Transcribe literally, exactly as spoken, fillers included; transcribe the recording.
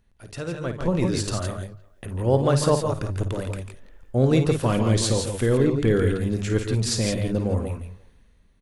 I tethered my pony this time and rolled myself up in the blanket, only to find myself fairly buried in the drifting sand in the morning.